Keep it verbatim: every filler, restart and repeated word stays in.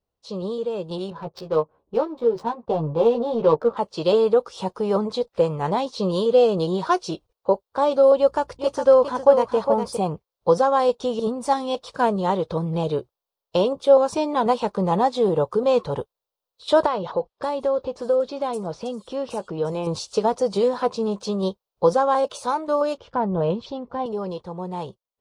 いちにゼロにはちど、よんじゅうさんてんゼロにろくはちゼロろくいちよんゼロてんなないちにゼロにはち、北海道旅客鉄道函館本線、小沢駅銀山駅間にあるトンネル。延長はせんななひゃくななじゅうろくメートル。初代北海道鉄道時代のせんきゅうひゃくよねんしちがつじゅうはちにちに、小沢駅参道駅間の延伸開業に伴い、